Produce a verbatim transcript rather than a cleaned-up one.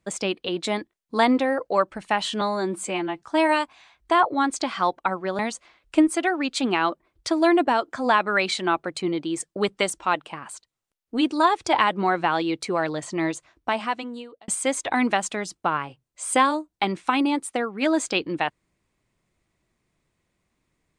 estate agent, lender, or professional in Santa Clara that wants to help our realtors, consider reaching out to learn about collaboration opportunities with this podcast. We'd love to add more value to our listeners by having you assist our investors buy, sell, and finance their real estate investments.